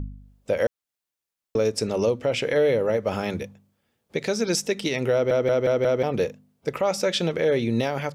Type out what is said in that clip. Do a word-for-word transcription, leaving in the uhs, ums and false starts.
The air circulates in the low pressure area right behind it. Because it is sticky and grab around it, the cross section of air you now have